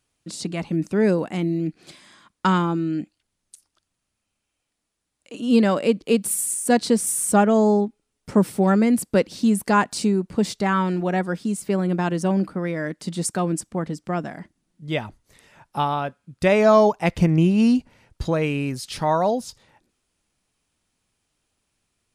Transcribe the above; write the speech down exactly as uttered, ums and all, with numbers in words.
to get him through. And, um, you know, it it's such a subtle performance, but he's got to push down whatever he's feeling about his own career to just go and support his brother. Yeah. Uh, Deo Ekene plays Charles.